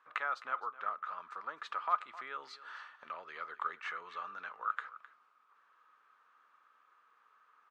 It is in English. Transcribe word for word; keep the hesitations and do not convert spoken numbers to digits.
podcast network dot com for links to Hockey Feels and all the other great shows on the network.